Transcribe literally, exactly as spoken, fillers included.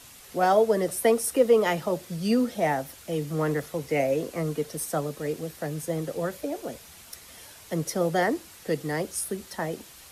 Well, when it's Thanksgiving, I hope you have a wonderful day and get to celebrate with friends and or family. Until then, good night, sleep tight.